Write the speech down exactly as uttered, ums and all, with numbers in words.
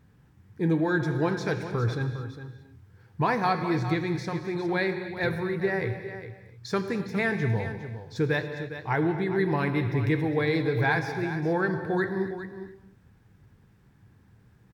In the words of one such person, my hobby is giving something away every day, something tangible, so that I will be reminded to give away the vastly more important